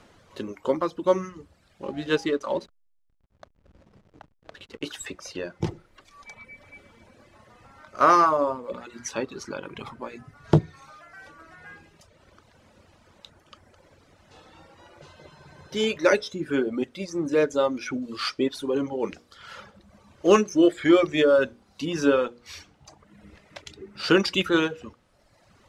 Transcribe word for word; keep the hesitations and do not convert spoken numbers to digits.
den Kompass bekommen. Oder wie sieht das hier jetzt aus? Das geht ja echt fix hier. Ah, die Zeit ist leider wieder vorbei. Die Gleitstiefel. Mit diesen seltsamen Schuhen schwebst du über dem Boden. Und wofür wir diese schönen Stiefel